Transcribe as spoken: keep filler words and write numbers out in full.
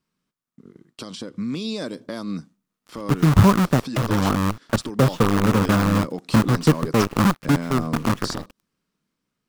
kanske mer än för fyra år sedan står bakom och landslaget. Eh, så att